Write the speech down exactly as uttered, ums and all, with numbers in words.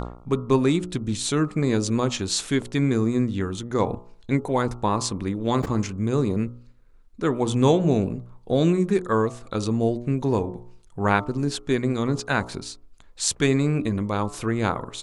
but believed to be certainly as much as fifty million years ago, and quite possibly one hundred million, there was no moon, only the Earth as a molten globe, rapidly spinning on its axis, spinning in about three hours.